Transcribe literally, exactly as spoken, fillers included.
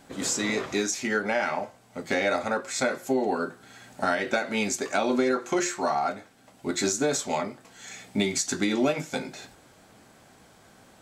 You see it is here now, okay, at one hundred percent forward. Alright, that means the elevator push rod, which is this one, needs to be lengthened.